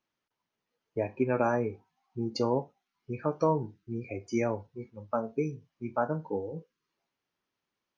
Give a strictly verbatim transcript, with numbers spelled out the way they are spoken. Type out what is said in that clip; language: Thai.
อยากกินอะไร มีโจ๊ก มีข้าวต้ม มีไข่เจียว มีขนมปังปิ้ง มีปาต๊องโก๋